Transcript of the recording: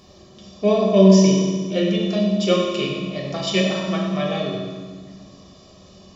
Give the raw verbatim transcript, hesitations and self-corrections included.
Ho Hong Sing, Alvin Tan Cheong Kheng and Bashir Ahmad Mallal.